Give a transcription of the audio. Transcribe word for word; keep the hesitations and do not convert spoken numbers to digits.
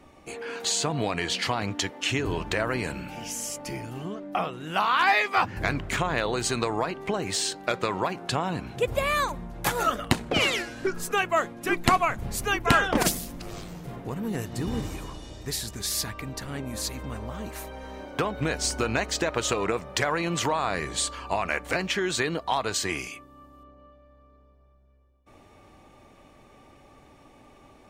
Someone is trying to kill Darian. He's still alive? And Kyle is in the right place at the right time. Get down! Sniper! Take cover! Sniper! What am I gonna do with you? This is the second time you saved my life. Don't miss the next episode of Darian's Rise on Adventures in Odyssey.